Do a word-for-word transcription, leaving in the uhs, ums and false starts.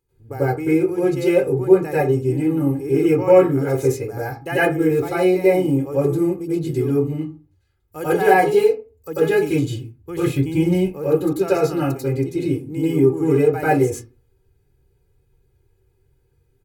gbà pé ó jẹ́ ògbóǹtarìgì nínú eré bọ́ọ̀lù àfẹsẹ̀gbá dágbére fáyé lẹ́yìn ọdún méjìdínlógún. ọjọ́ ajé ọjọ́ kejì oṣù kínní ọdún two thousand twenty-three ní òkú rẹ̀ balẹ̀